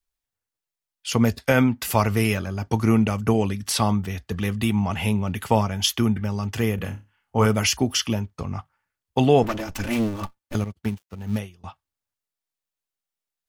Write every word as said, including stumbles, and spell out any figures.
Som ett ömt farväl eller på grund av dåligt samvete blev dimman hängande kvar en stund mellan träden och över skogsgläntorna och lovade att ringa eller åtminstone mejla.